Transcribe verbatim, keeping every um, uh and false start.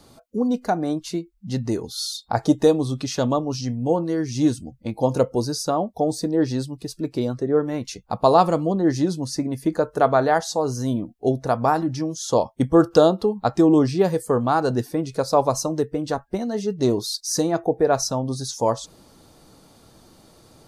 unicamente de Deus. Aqui temos o que chamamos de monergismo, em contraposição com o sinergismo que expliquei anteriormente. A palavra monergismo significa trabalhar sozinho, ou trabalho de um só. E, portanto, a teologia reformada defende que a salvação depende apenas de Deus, sem a cooperação dos esforços